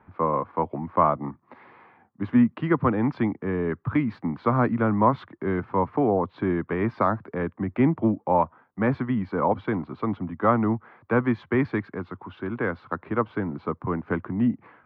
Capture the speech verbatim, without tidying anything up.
for, for rumfarten. Hvis vi kigger på en anden ting, øh, prisen, så har Elon Musk øh, for få år tilbage sagt, at med genbrug og massevis af opsendelser, sådan som de gør nu, der vil SpaceX altså kunne sælge deres raketopsendelser på en Falcon ni